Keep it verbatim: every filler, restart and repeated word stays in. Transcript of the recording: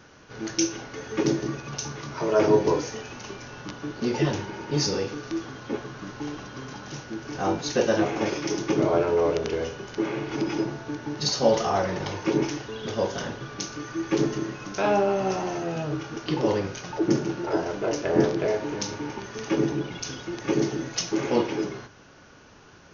How would I hold both? You can, easily. I'll spit that out quick. No, I don't know what I'm doing. Just hold R and L the whole time. Uh, Keep holding. Uh, Hold